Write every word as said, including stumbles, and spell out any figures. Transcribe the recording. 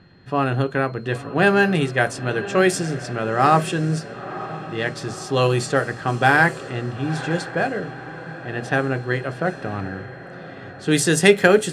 fun and hooking up with different women. He's got some other choices and some other options. The ex is slowly starting to come back, and he's just better. And it's having a great effect on her. So he says, hey, coach,